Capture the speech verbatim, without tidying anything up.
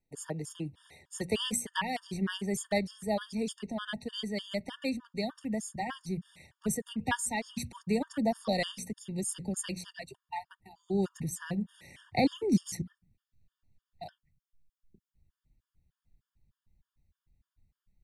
sabe assim? Você tem cidades, mas as cidades elas respeitam a natureza e até mesmo dentro da cidade, você tem passagens por dentro da floresta que você consegue chegar de um lado até o outro, sabe? É lindíssimo.